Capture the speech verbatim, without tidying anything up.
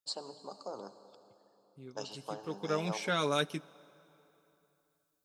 Isso é muito bacana. E eu A vou gente ter que pode jogar procurar em um algum. chá lá que